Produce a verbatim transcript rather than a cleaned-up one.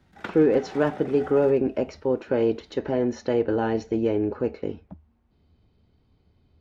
Through its rapidly growing export trade, Japan stabilized the yen quickly.